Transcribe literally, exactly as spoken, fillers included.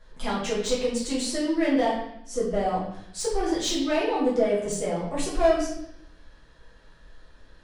"Count your chickens too soon, Brenda," said Belle. "Suppose it should rain on the day of the sale, or suppose—"